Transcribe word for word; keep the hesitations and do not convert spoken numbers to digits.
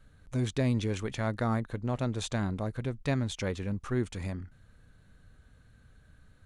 Those dangers which our guide could not understand I could have demonstrated and proved to him.